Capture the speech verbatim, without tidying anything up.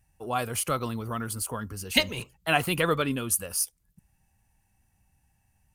why they're struggling with runners in scoring position. Hit me. And I think everybody knows this.